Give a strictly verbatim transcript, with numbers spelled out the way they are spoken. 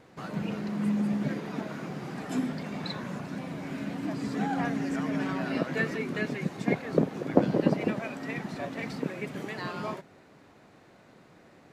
Does he, does he check his, does he know how to text? I texted him to hit the minute. No.